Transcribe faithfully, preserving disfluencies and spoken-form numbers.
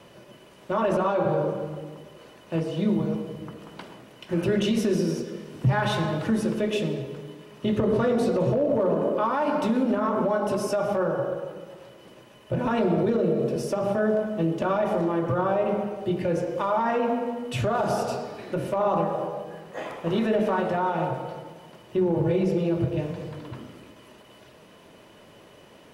Not as I will, as you will. And through Jesus' passion and crucifixion, he proclaims to the whole world, I do not want to suffer, but I am willing to suffer and die for my bride because I trust the Father, that even if I die, he will raise me up again.